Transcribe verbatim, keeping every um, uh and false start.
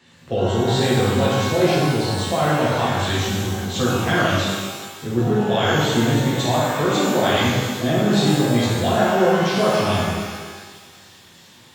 Proposals say the legislation was inspired by conversations with concerned parents. It would require students be taught cursive writing and receive at least one hour of instruction on it.